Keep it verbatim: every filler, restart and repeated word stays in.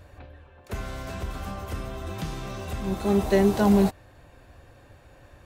Muy contenta, muy